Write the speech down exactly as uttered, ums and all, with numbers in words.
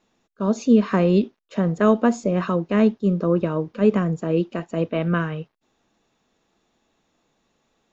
嗰次喺長洲北社後街見到有雞蛋仔格仔餅賣